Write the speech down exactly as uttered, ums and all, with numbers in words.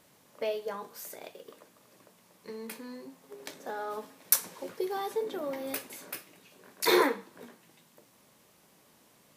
Beyonce. Mm-hmm. So, hope you guys enjoy it.